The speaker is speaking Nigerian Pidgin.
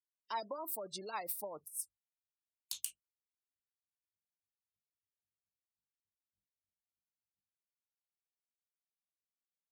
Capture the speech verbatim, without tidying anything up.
I born for July fourth.